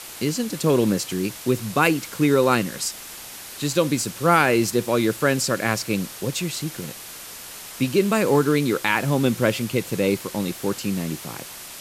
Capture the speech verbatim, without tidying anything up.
isn't a total mystery with bite clear aligners. Just don't be surprised if all your friends start asking, what's your secret? Begin by ordering your at-home impression kit today for only fourteen ninety-five dollars.